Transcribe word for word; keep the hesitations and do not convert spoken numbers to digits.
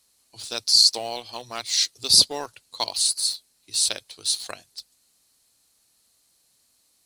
of that stall how much the sword costs, he said to his friend.